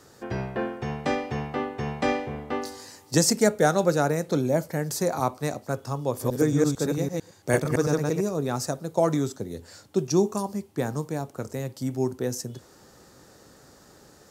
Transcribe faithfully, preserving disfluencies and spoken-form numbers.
जैसे कि आप पियानो बजा रहे हैं तो लेफ्ट हैंड से आपने अपना थंब और फिंगर यूज करिए पैटर्न बजाने के लिए, और यहाँ से आपने कॉर्ड यूज करिए। तो जो काम एक पियानो पे आप करते हैं, कीबोर्ड पे या सिंथ